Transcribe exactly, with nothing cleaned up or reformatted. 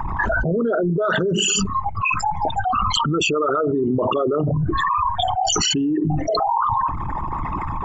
هنا الباحث نشر هذه المقالة في